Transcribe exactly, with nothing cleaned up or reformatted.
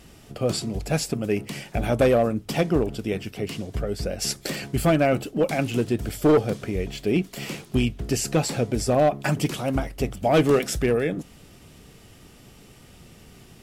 personal testimony and how they are integral to the educational process. We find out what Angela did before her PhD. We discuss her bizarre anticlimactic Viva experience.